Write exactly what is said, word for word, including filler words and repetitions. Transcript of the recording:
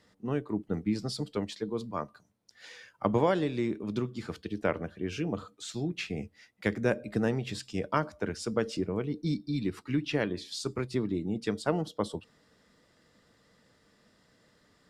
но и крупным бизнесом, в том числе госбанком. А бывали ли в других авторитарных режимах случаи, когда экономические акторы саботировали и или включались в сопротивление, тем самым способствовали